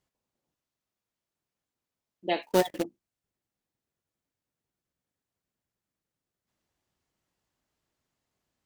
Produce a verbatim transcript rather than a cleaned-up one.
De acuerdo.